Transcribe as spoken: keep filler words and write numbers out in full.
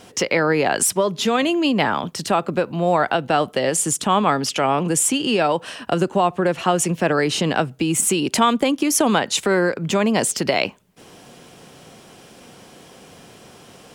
areas. Well, joining me now to talk a bit more about this is Tom Armstrong, the C E O of the Cooperative Housing Federation of B C. Tom, thank you so much for joining us today.